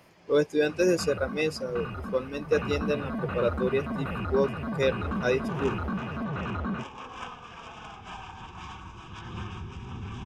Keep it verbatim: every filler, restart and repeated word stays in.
Los estudiantes de Serra Mesa usualmente atienden la preparatoria Steve Wood Kearny High School.